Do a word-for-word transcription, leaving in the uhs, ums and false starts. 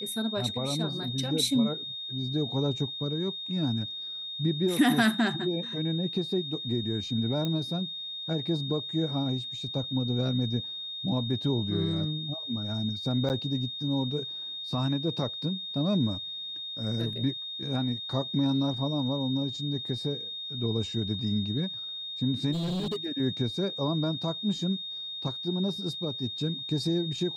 E sana Ha, başka bir şey paramız anlatacağım bizde şimdi. para bizde o kadar çok para yok ki yani. Bir bir bakıyorsun bir önüne kese do- geliyor şimdi. Vermesen herkes bakıyor, ha hiçbir şey takmadı, vermedi muhabbeti oluyor yani. Hmm, Tamam mı? Yani sen belki de gittin orada sahnede taktın, tamam mı? Ee, tabii. bir yani kalkmayanlar falan var. Onlar için de kese dolaşıyor dediğin gibi. Şimdi senin önüne de geliyor kese ama ben takmışım. Taktığımı nasıl ispat edeceğim? Keseye bir şey